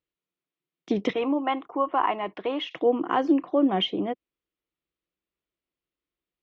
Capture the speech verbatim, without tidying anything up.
Die Drehmomentkurve einer Drehstrom-Asynchronmaschine